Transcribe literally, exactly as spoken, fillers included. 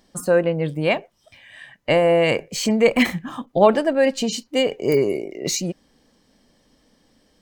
söylenir diye. Ee, şimdi orada da böyle çeşitli e, şey,